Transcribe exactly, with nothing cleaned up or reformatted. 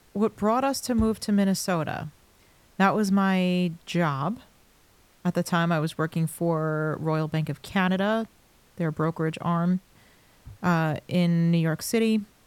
what brought us to move to Minnesota, that was my job. At the time, I was working for Royal Bank of Canada, their brokerage arm, uh, in New York City.